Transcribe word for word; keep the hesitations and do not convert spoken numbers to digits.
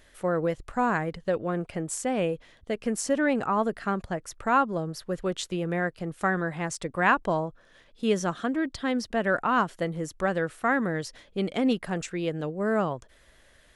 for with pride that one can say that considering all the complex problems with which the American farmer has to grapple, he is a hundred times better off than his brother farmers in any country in the world.